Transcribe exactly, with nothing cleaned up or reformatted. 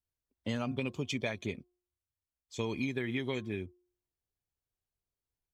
and I'm going to put you back in. So either you're going to